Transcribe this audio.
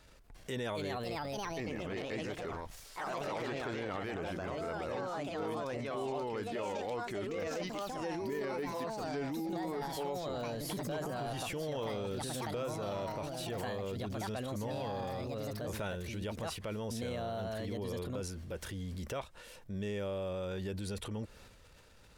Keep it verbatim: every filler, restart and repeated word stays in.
Énervé. Énervé. Énervé. Énervé. Énervé. Exactement. Alors, on est très énervé, là, j'ai peur de la balance. On va dire rock classique, mais avec des petits ajouts. Toute ma composition se base à partir de deux instruments. Enfin, je veux dire, principalement, c'est un trio basse, batterie, guitare. Mais il y a deux instruments